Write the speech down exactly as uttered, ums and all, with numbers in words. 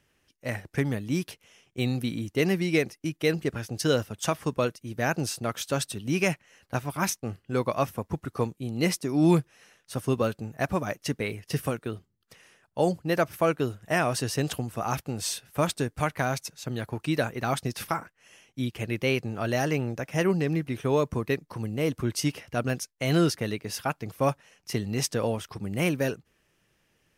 af Premier League, inden vi i denne weekend igen bliver præsenteret for topfodbold i verdens nok største liga, der forresten lukker op for publikum i næste uge, så fodbolden er på vej tilbage til folket. Og netop folket er også centrum for aftens første podcast, som jeg kunne give dig et afsnit fra. I Kandidaten og Lærlingen, der kan du nemlig blive klogere på den kommunalpolitik, der blandt andet skal lægges retning for til næste års kommunalvalg.